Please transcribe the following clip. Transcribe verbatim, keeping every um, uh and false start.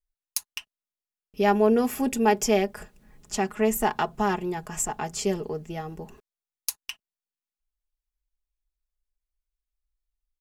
Yamo nofut matek chakre sa apar nyaka sa achiel odhiambo.